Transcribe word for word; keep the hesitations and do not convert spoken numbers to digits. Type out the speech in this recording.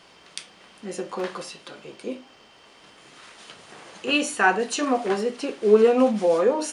Ne znam koliko se to vidi. I sada ćemo uzeti uljanu boju